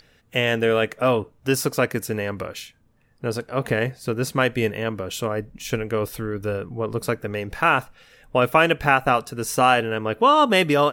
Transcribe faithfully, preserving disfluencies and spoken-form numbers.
And they're like, oh, this looks like it's an ambush. And I was like, okay, so this might be an ambush, so I shouldn't go through the what looks like the main path. Well, I find a path out to the side, and I'm like, well, maybe I'll